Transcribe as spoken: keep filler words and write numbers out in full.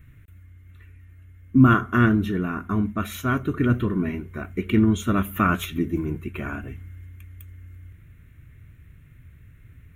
Ma Angela ha un passato che la tormenta e che non sarà facile dimenticare.